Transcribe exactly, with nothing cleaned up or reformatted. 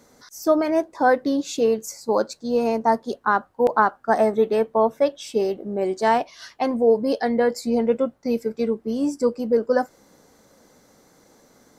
सो मैंने thirty shades swatch किए हैं ताकि आपको आपका एवरीडे परफेक्ट शेड मिल जाए, एंड वो भी under three hundred to three fifty rupees, जो कि बिल्कुल